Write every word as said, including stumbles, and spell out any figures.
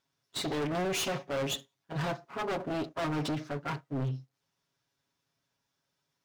to their new shepherd and have probably already forgotten me.